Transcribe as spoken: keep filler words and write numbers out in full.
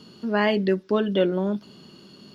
Vaille de Paul de Londres.